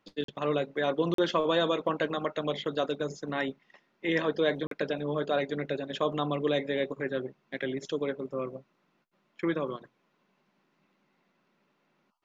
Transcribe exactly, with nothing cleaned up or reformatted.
বেশ ভালো লাগবে। আর বন্ধুদের সবাই আবার কন্ট্যাক্ট নাম্বার টাম্বার সব যাদের কাছে নাই, এ হয়তো একজনেরটা জানে, ও হয়তো আরেকজনেরটা জানে, সব নাম্বার গুলো এক জায়গায় হয়ে যাবে, একটা লিস্টও করে ফেলতে পারবা, সুবিধা হবে অনেক।